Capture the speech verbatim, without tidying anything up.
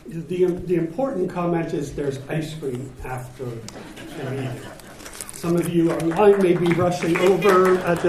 The, the important comment is there's ice cream after the meeting. Some of you online may be rushing over at the